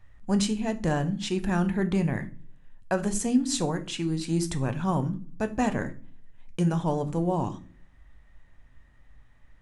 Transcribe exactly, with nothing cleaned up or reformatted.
When she had done, she found her dinner, of the same sort she was used to at home, but better, in the hole of the wall.